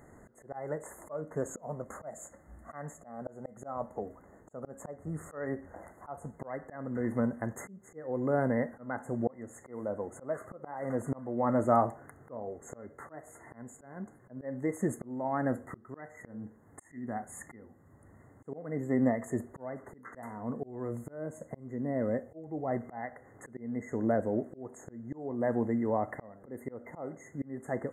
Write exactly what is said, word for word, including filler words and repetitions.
Today let's focus on the press handstand as an example. So I'm going to take you through how to break down the movement and teach it or learn it no matter what your skill level. So let's put that in as number one as our goal. So press handstand, and then this is the line of progression to that skill. So what we need to do next is break it down or reverse engineer it all the way back to the initial level or to your level that you are currently. But if you're a coach, you need to take it